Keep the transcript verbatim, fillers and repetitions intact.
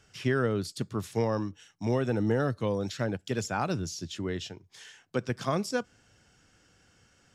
heroes to perform more than a miracle and trying to get us out of this situation. But the concept